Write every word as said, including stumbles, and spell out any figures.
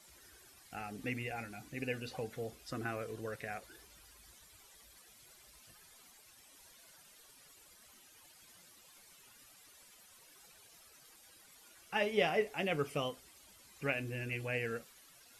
Um, maybe, I don't know, maybe they were just hopeful somehow it would work out. I, yeah, I, I never felt threatened in any way or